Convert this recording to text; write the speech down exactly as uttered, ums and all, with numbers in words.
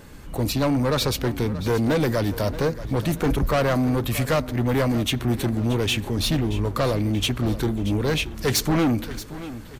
conțineau numeroase aspecte de nelegalitate, motiv pentru care am notificat Primăria Municipiului Târgu Mureș și Consiliul Local al Municipiului Târgu Mureș, expunând